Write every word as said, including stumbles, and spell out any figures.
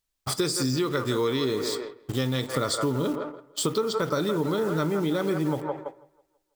αυτές τις δύο κατηγορίες για να εκφραστούμε, στο τέλος καταλήγουμε να μην μιλάμε δημοκρατία.